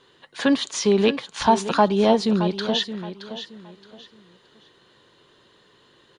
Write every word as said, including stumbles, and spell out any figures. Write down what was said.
Fünfzählig, fast radiärsymmetrisch.